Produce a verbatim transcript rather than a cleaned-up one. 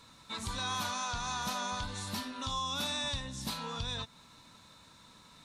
Quizás no es bueno.